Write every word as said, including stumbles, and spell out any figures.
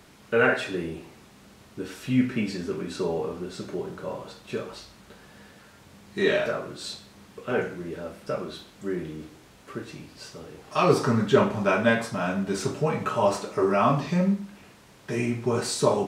And actually, the few pieces that we saw of the supporting cast, just yeah, that was I don't really have that was really pretty stunning. I was going to jump on that next, man. The supporting cast around him, they were so